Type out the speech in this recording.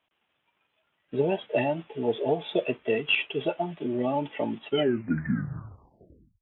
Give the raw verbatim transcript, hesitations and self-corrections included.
The west end was also attached to the underground from its very beginning.